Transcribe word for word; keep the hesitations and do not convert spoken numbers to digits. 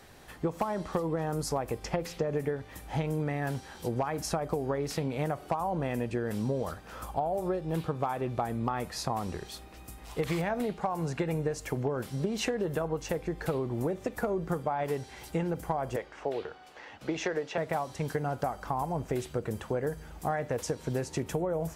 You'll find programs like a text editor, Hangman, Light Cycle Racing, and a file manager and more, all written and provided by Mike Saunders. If you have any problems getting this to work, be sure to double check your code with the code provided in the project folder. Be sure to check out Tinkernut dot com on Facebook and Twitter. Alright, that's it for this tutorial.